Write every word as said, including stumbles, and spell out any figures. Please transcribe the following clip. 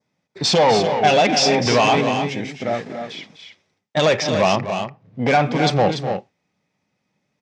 jsou Alex dva, Alex dva, Gran Turismo